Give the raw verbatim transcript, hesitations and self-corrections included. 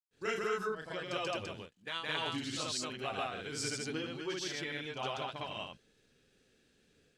River Dublin. Now, now do something about it. Visit live with champion dot com.